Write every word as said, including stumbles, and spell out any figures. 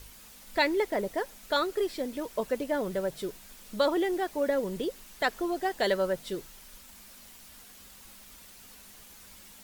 కండ్ల కనుక కాంక్రీషన్లు ఒకటిగా ఉండవచ్చు, బహుళంగా కూడా ఉండి తక్కువగా కలవవచ్చు.